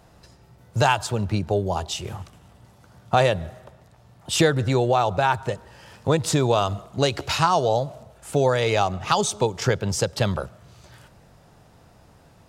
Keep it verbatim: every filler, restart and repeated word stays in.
That's when people watch you. I had shared with you a while back that I went to um, Lake Powell for a um, houseboat trip in September.